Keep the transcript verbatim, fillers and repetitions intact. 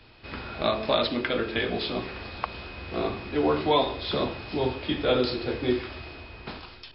uh, plasma cutter table. So uh, it worked well. So we'll keep that as a technique.